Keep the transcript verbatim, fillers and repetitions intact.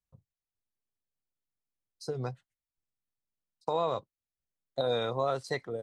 ใช่ไหมเพราะว่าแบบเออเพราะว่าเช็คเลย